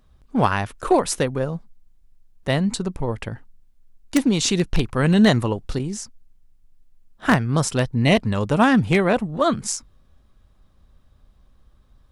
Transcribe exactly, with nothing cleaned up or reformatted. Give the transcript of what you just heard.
Why, of course they will. Then to the porter. Give me a sheet of paper and an envelope, please. I must let Ned know that I am here at once.